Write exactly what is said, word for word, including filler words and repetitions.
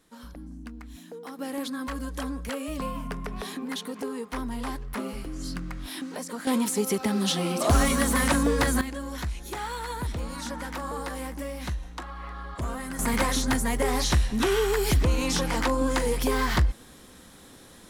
Обережна буду тонкий лід, не шкодую помилятись, без кохання в світі темно жить. Ой, не знайду, не знайду я більше такого, як ти. Ой, не знайдеш, не знайдеш ні більше такого, як я.